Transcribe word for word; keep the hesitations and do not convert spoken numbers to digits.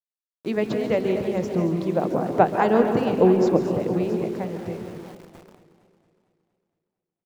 Eventually that lady has to give up what, but I don't think it always works that way, that kind of thing.